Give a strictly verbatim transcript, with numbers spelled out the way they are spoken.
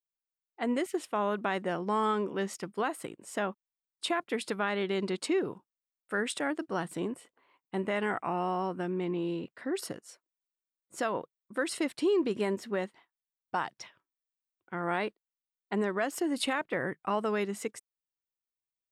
And this is followed by the long list of blessings. So chapter's divided into two. First are the blessings, and then are all the many curses. So verse fifteen begins with, but. All right? And the rest of the chapter, all the way to sixteen,